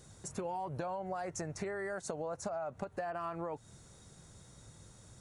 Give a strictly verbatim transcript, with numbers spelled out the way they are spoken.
To all dome lights interior, so let's uh, put that on real quick.